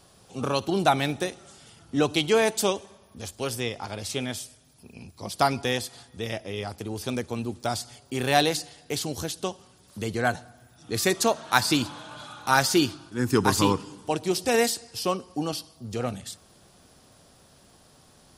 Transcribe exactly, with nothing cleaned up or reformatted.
rotundamente. Lo que yo he hecho, después de agresiones constantes, de eh, atribución de conductas irreales, es un gesto de llorar. Les he hecho así, así, Silencio, por así, favor. Porque ustedes son unos llorones.